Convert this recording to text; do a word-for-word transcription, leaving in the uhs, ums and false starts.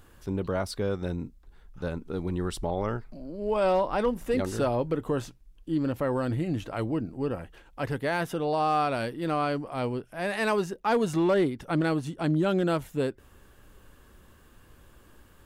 in Nebraska than than uh, when you were smaller? Well, I don't think Younger? so. But of course, even if I were unhinged, I wouldn't, would I? I took acid a lot. I, you know, I, I was, and, and I was, I was late. I mean, I was, I'm young enough that